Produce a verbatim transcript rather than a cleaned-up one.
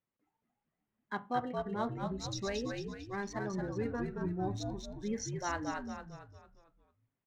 A public multi-use trail runs along the river through most of this valley.